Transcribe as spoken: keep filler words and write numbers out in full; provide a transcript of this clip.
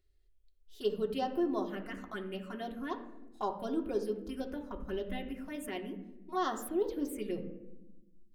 শেহতীয়াকৈ মহাকাশ অন্বেষণত হোৱা সকলো প্ৰযুক্তিগত সফলতাৰ বিষয়ে জানি মই আচৰিত হৈছিলোঁ।